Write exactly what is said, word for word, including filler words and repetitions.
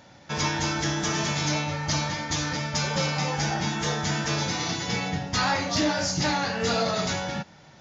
I just can't love